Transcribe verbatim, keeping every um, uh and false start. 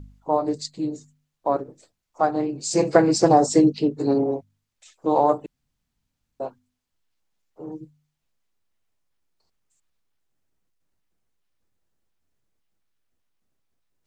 College की और financial condition ऐसे ही ठीक नहीं है, तो और दिक्कत है। तो